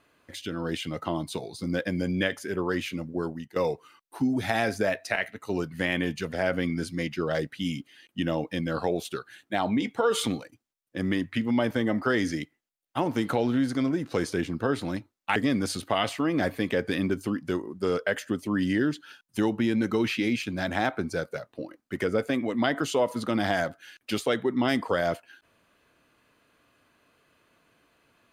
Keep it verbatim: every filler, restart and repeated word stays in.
next generation of consoles and the and the next iteration of where we go. Who has that tactical advantage of having this major I P, you know, in their holster? Now, me personally, and me, people might think I'm crazy, I don't think Call of Duty is going to leave PlayStation personally. Again, this is posturing. I think at the end of three, the, the extra three years, there will be a negotiation that happens at that point. Because I think what Microsoft is going to have, just like with Minecraft,